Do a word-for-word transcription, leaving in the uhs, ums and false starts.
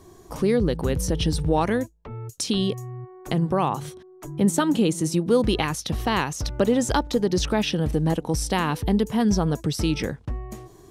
clear liquids such as water, tea, and broth. In some cases, you will be asked to fast, but it is up to the discretion of the medical staff and depends on the procedure.